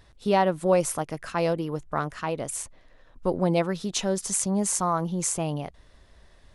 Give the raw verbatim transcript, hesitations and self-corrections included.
He had a voice like a coyote with bronchitis, but whenever he chose to sing his song, he sang it.